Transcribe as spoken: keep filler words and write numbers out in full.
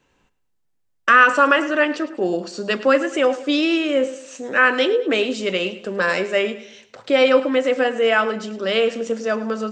Ah, só mais durante o curso. Depois, assim, eu fiz, ah, nem um mês direito, mas aí, porque aí eu comecei a fazer aula de inglês, comecei a fazer algumas